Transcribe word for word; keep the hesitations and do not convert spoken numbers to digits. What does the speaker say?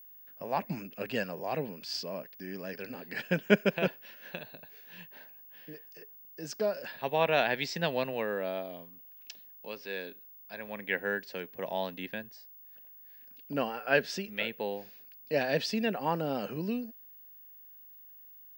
A lot of them, again, a lot of them suck, dude. Like, they're not good. it, it's got... How about, uh, have you seen that one where, um, what was it, I didn't want to get hurt, so we put it all in defense? No, I've seen... Maple. Uh, yeah, I've seen it on uh, Hulu.